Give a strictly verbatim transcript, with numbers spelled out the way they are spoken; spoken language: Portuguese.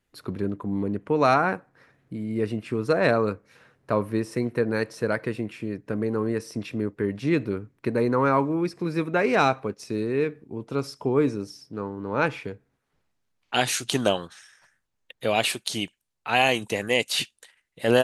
descobrindo como manipular e a gente usa ela. Talvez sem internet, será que a gente também não ia se sentir meio perdido? Porque daí não é algo exclusivo da I A, pode ser outras coisas, não, não acha? Acho que não. Eu acho que a internet, ela